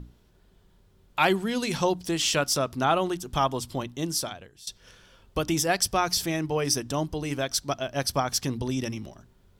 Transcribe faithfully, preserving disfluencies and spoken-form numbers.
I really hope this shuts up not only, to Pablo's point, insiders, but these Xbox fanboys that don't believe X- uh, Xbox can bleed anymore.